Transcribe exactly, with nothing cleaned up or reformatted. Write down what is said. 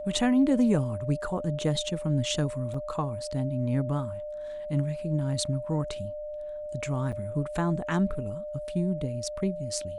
Returning to the yard, we caught a gesture from the chauffeur of a car standing nearby and recognized McGrorty, the driver who'd found the ampulla a few days previously.